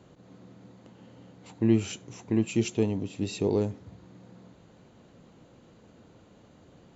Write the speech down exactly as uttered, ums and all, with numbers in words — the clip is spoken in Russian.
включи что нибудь веселое